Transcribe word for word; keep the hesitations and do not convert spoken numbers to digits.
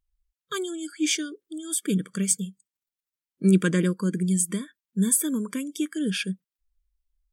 Они у них еще не успели покраснеть. Неподалеку от гнезда, на самом коньке крыши,